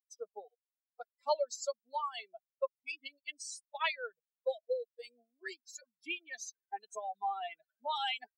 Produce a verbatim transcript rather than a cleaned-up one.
masterful, the colors sublime, the painting inspired. The whole thing reeks of genius, and it's all mine, mine,